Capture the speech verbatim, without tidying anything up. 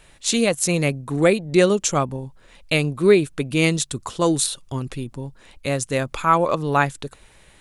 She had seen a great deal of trouble, and grief begins to close on people as their power of life declines.